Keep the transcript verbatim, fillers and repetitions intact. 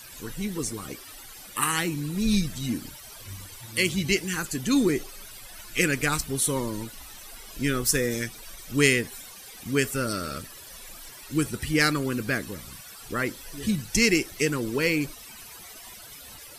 where he was like, I need you. And he didn't have to do it in a gospel song, you know what I'm saying, with with uh with the piano in the background, right? Yeah. He did it in a way